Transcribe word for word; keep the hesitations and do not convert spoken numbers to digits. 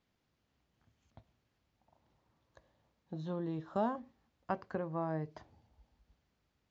зулейха открывает